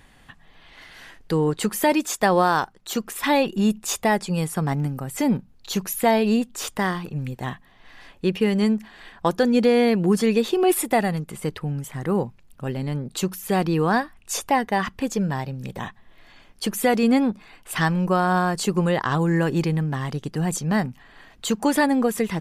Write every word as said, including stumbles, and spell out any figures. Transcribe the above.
또 죽살이 치다와 죽살이 치다 중에서 맞는 것은 죽살이 치다입니다. 이 표현은 어떤 일에 모질게 힘을 쓰다라는 뜻의 동사로 원래는 죽살이와 치다가 합해진 말입니다. 죽살이는 삶과 죽음을 아울러 이르는 말이기도 하지만 죽고 사는 것을